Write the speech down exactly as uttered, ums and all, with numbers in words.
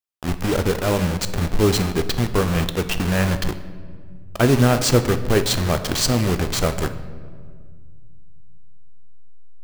with the other elements composing the temperament of humanity. I did not suffer quite so much as some would have suffered.